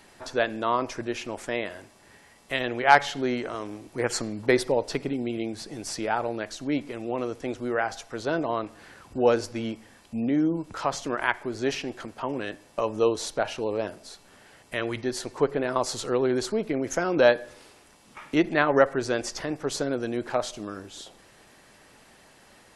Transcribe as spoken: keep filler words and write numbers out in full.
to that non-traditional fan. And we actually, um, we have some baseball ticketing meetings in Seattle next week, and one of the things we were asked to present on was the new customer acquisition component of those special events. And we did some quick analysis earlier this week, and we found that it now represents ten percent of the new customers.